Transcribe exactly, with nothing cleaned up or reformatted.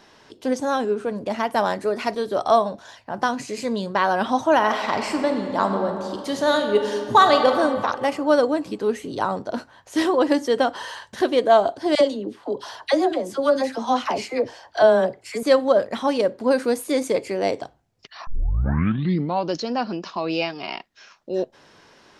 就是相当于说你跟他讲完之后，他就觉得嗯，然后当时是明白了，然后后来还是问你一样的问题，就相当于换了一个问法，但是问的问题都是一样的，所以我就觉得特别的特别离谱，而且每次问的时候还是呃直接问，然后也不会说谢谢之类的。礼貌的真的很讨厌哎，我